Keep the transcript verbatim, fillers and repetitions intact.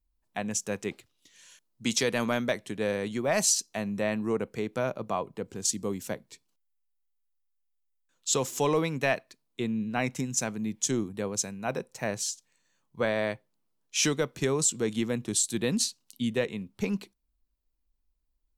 anesthetic. Beecher then went back to the U S and then wrote a paper about the placebo effect. So following that, in nineteen seventy-two, there was another test where sugar pills were given to students, either in pink